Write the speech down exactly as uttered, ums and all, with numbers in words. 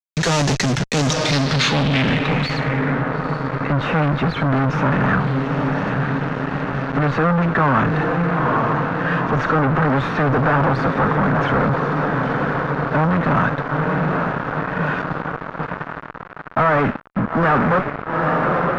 God that can, can, can perform miracles, can change us from the inside out. It is only God that's going to bring us through the battles that we're going through. Only God. All right, now what?